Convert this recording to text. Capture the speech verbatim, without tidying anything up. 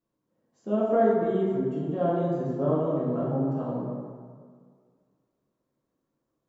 Stir-fried beef with ginger onions is well known in my hometown.